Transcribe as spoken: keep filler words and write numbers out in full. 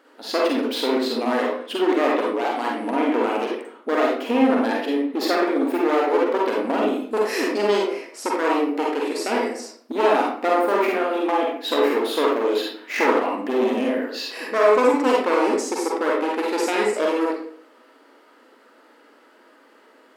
such an absurd scenario. It's really hard to wrap my mind around it. What I can imagine is helping them figure out where to put their money. You mean supporting big picture science? Yeah, but unfortunately my social circle is short on billionaires. Well, it doesn't take brilliance to support big picture science, Edward.